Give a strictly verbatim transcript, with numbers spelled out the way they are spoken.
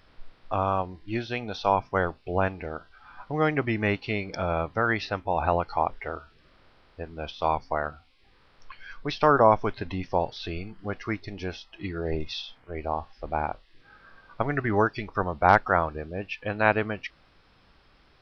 um, using the software Blender. I'm going to be making a very simple helicopter in this software. We start off with the default scene, which we can just erase right off the bat. I'm going to be working from a background image, and that image